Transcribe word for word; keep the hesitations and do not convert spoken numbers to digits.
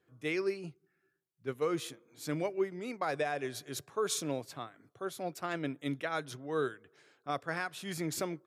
daily devotions. And what we mean by that is, is personal time, personal time in, in God's Word. Uh, perhaps using some